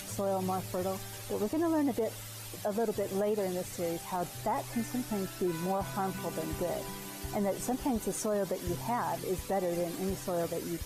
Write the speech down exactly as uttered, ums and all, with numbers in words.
soil more fertile. But we're going to learn a bit, a little bit later in this series how that can sometimes be more harmful than good, and that sometimes the soil that you have is better than any soil that you